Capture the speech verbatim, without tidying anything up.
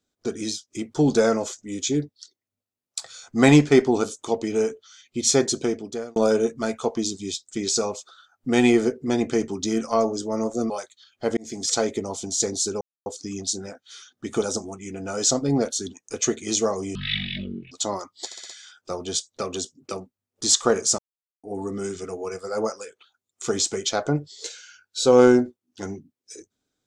that he's, he pulled down off YouTube. Many people have copied it. He said to people, download it, make copies of you for yourself. Many of it, many people did. I was one of them, like having things taken off and censored off the internet because it doesn't want you to know something. That's a, a trick Israel uses all the time. They'll just, they'll just, they'll discredit something or remove it or whatever. They won't let free speech happen. So, and